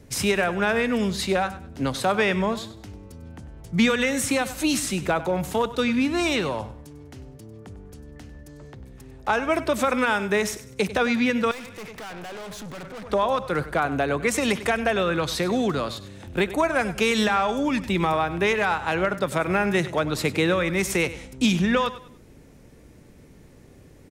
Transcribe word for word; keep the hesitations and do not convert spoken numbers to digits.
Si era una denuncia, no sabemos. Violencia física con foto y video. Alberto Fernández está viviendo este escándalo superpuesto a otro escándalo, que es el escándalo de los seguros. ¿Recuerdan que la última bandera, Alberto Fernández, cuando se quedó en ese islot